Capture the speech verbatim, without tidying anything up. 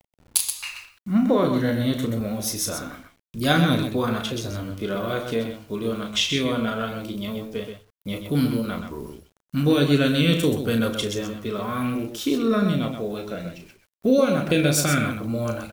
Mbwa wa jirani yetu ni mweusi sana. Jana alikuwa anacheza na mpira wake ulionakshiwa na rangi nyeupe, nyekundu na blue. Mbwa wa jirani yetu hupenda kuchezea mpira wangu kila ninapoweka nje. Huwa napenda sana kumuona